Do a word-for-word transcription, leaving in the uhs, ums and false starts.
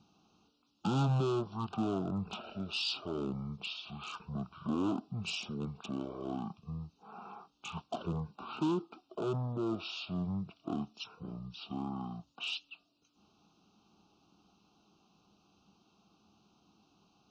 immer wieder interessant, sich mit Leuten zu unterhalten, die komplett anders sind als man selbst.